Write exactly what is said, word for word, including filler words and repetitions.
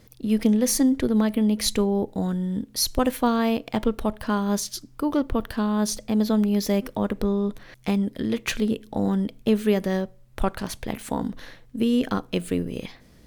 You can listen to The Migrant Next Door on Spotify, Apple Podcasts, Google Podcasts, Amazon Music, Audible, and literally on every other podcast platform. We are everywhere.